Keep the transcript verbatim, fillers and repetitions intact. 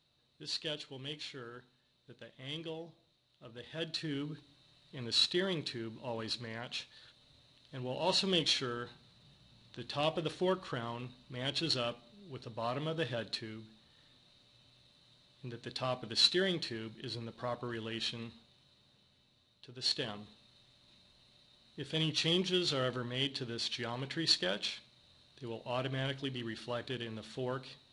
This sketch will make sure that the angle of the head tube and the steering tube always match, and we'll also make sure the top of the fork crown matches up with the bottom of the head tube, and that the top of the steering tube is in the proper relation to the stem. If any changes are ever made to this geometry sketch, they will automatically be reflected in the fork